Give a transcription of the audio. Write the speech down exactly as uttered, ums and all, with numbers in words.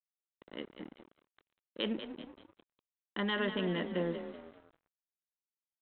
it, it, another thing that there's